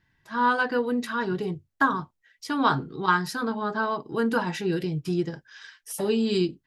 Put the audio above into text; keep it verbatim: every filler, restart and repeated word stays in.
它那个温差有点大，像晚晚上的话，它温度还是有点低的，所以